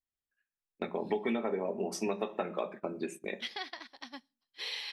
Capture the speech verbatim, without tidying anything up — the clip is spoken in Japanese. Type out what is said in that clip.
なんか僕の中ではもうそんな経ったんかって感じですね。